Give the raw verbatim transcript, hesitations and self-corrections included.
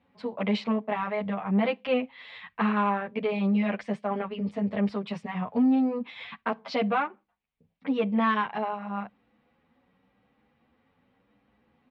odešlo právě do Ameriky, a kdy New York se stal novým centrem současného umění. A třeba jedna uh,